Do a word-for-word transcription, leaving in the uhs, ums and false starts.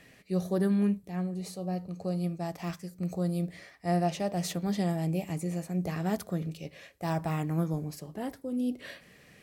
یا خودمون در موردش صحبت میکنیم و تحقیق میکنیم و شاید از شما شنونده عزیز اصلا دعوت کنیم که در برنامه با ما صحبت کنید.